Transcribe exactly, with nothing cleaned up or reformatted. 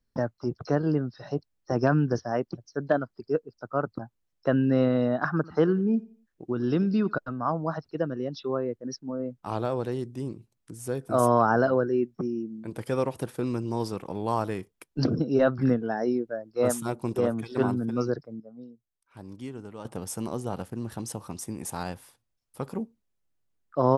انت بتتكلم في حتة جامدة ساعتها، تصدق انا افتكر- افتكرتها. كان آه، احمد حلمي والليمبي، وكان معاهم واحد كده مليان شوية، كان اسمه ايه؟ علاء ولي الدين، ازاي تنسى؟ اه، علاء ولي الدين. انت كده رحت الفيلم الناظر، الله عليك. يا ابن اللعيبة، بس انا جامد كنت جامد، بتكلم عن فيلم فيلم الناظر كان جميل. هنجيله دلوقتي، بس انا قصدي على فيلم خمسة وخمسين اسعاف، فاكره؟ اه